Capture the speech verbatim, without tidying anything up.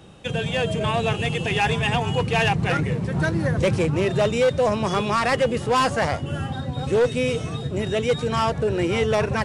निर्दलीय चुनाव लड़ने की तैयारी में है, उनको क्या आप कहेंगे? देखिए, निर्दलीय तो हम हमारा जो विश्वास है, जो कि निर्दलीय चुनाव तो नहीं लड़ना